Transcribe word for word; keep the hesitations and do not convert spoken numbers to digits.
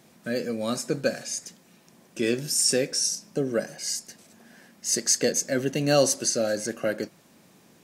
right? It wants the best. Give six the rest. Six gets everything else besides the Kragithor.